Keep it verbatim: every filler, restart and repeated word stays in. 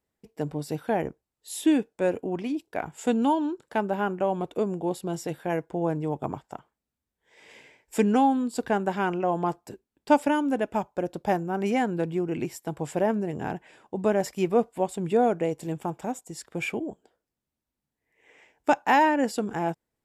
på sig själv superolika. För någon kan det handla om att umgås med sig själv på en yogamatta. För någon så kan det handla om att ta fram det där pappret och pennan igen där du gjorde listan på förändringar och börja skriva upp vad som gör dig till en fantastisk person. Vad är det som är